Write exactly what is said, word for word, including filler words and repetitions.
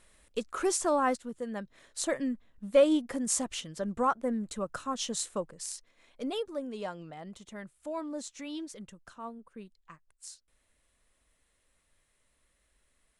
It crystallized within them certain vague conceptions and brought them to a cautious focus, enabling the young men to turn formless dreams into concrete acts.